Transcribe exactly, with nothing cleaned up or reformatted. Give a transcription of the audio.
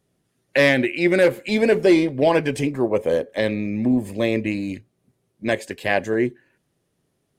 And even if even if they wanted to tinker with it and move Landy next to Kadri,